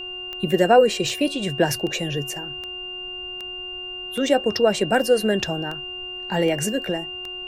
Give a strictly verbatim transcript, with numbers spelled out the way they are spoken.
i wydawały się świecić w blasku księżyca. Zuzia poczuła się bardzo zmęczona, ale jak zwykle